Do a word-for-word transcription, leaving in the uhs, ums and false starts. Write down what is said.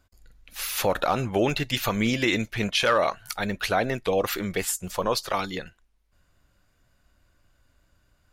Fortan wohnte die Familie in Pinjarra, einem kleinen Dorf im Westen von Australien.